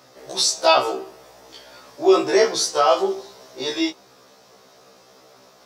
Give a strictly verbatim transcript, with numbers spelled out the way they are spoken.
Gustavo. O André Gustavo, ele